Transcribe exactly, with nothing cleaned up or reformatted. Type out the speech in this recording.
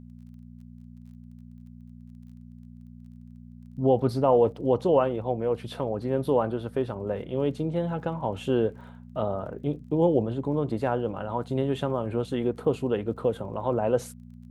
我不知道，我我做完以后没有去称，我今天做完就是非常累，因为今天它刚好是，呃，因因为我们是公众节假日嘛，然后今天就相当于说是一个特殊的一个课程，然后来了